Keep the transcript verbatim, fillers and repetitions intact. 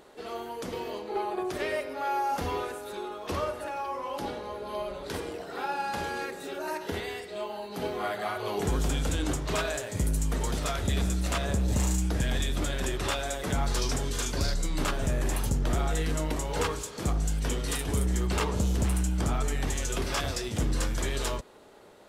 I got the horses in the bag, horse stock is attached. That is made it black, got the bushes black and mad. Riding on a horse, ha, you get with your horse. I've been in the valley, you can fit up.